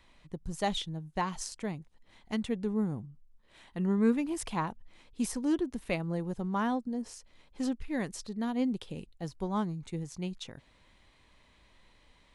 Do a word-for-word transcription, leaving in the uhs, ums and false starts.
the possession of vast strength, entered the room, and removing his cap, he saluted the family with a mildness his appearance did not indicate as belonging to his nature.